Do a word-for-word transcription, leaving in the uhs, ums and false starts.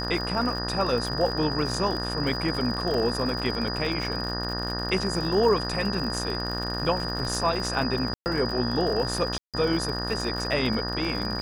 It cannot tell us what will result from a given cause on a given occasion. It is a law of tendency, not a precise and invariable law such as those of physics aim at being.